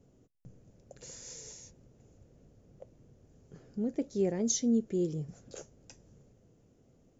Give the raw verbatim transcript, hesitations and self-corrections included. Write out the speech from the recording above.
мы такие раньше не пели